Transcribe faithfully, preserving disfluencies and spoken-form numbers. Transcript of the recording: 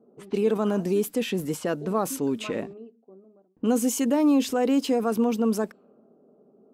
Зарегистрировано двести шестьдесят два случая. На заседании шла речь о возможном заказе